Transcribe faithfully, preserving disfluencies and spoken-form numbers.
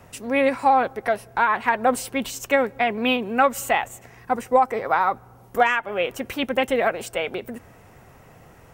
It's really hard because I had no speech skills and made no sense. I was walking around blabbering to people that didn't understand me.